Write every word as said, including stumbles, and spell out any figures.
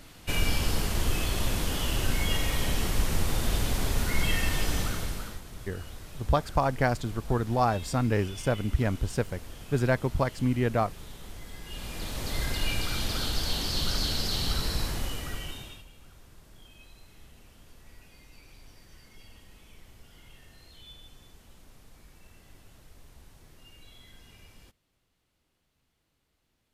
Here. The Plex Podcast is recorded live Sundays at seven p.m. Pacific. Visit echoplex media dot com.